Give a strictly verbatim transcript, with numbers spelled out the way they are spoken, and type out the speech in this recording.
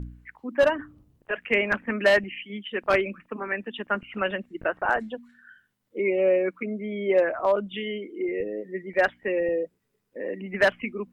discutere, perché in assemblea è difficile, poi in questo momento c'è tantissima gente di passaggio, e quindi eh, oggi eh, le diverse, eh, i diversi gruppi